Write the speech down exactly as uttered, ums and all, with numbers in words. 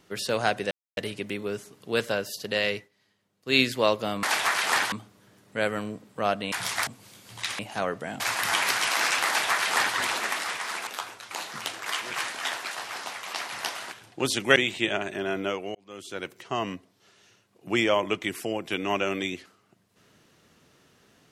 We're so happy that he could be with, with us today. Please welcome Reverend Rodney Howard-Browne. Well, it's a great to be here, and I know all those that have come, we are looking forward to not only